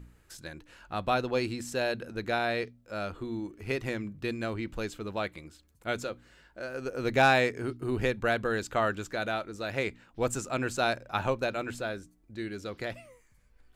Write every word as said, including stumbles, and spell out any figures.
accident. Uh, by the way, he said the guy uh, who hit him didn't know he plays for the Vikings. All right, so uh, the, the guy who, who hit Bradbury's car just got out and was like, hey, what's this undersized? I hope that undersized dude is okay.